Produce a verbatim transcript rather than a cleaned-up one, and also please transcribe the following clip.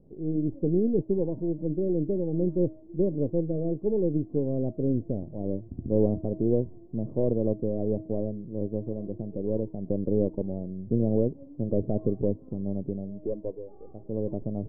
Istomin estuvo bajo control en todo momento de Rafael Nadal. ¿Cómo lo dijo a la prensa? Claro, muy buenos partidos, mejor de lo que había jugado en los dos eventos anteriores, tanto en Río como en Indian Wells. Nunca es fácil, pues, cuando uno tiene un tiempo que pase lo que pasa en